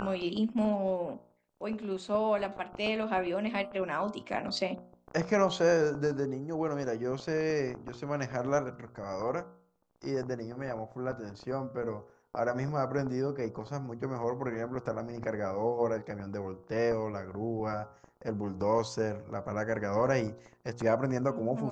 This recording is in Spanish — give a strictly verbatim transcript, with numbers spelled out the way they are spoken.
automovilismo o incluso la parte de los aviones, aeronáutica, no sé. Es que no sé, desde niño, bueno, mira, yo sé, yo sé manejar la retroexcavadora y desde niño me llamó full la atención, pero ahora mismo he aprendido que hay cosas mucho mejor, por ejemplo, está la mini cargadora, el camión de volteo, la grúa, el bulldozer, la pala cargadora y estoy aprendiendo cómo funciona.